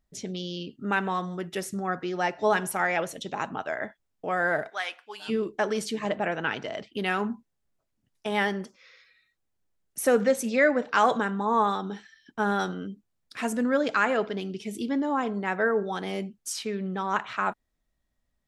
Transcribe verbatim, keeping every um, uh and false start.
to me, my mom would just more be like, well, I'm sorry, I was such a bad mother. Or like, well, you, at least you had it better than I did, you know? And so this year without my mom, um, has been really eye-opening, because even though I never wanted to not have